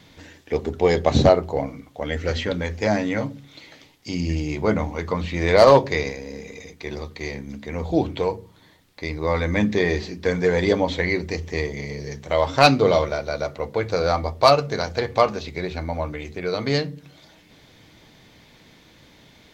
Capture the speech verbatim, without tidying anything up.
lo que puede pasar con, con la inflación de este año, y bueno, he considerado que, que, lo, que, que no es justo, que indudablemente deberíamos seguir este, trabajando la, la, la propuesta de ambas partes, las tres partes, si querés llamamos al Ministerio también,